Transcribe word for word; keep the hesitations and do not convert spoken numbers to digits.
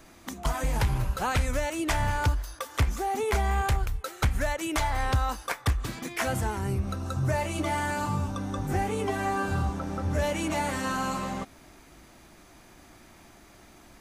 Are you, are you ready now? Ready now, ready now. Because I'm ready now, ready now, ready now.